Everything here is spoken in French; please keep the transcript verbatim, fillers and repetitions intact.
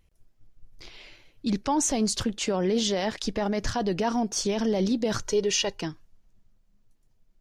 Il pense à une structure légère qui permettra de garantir la liberté de chacun.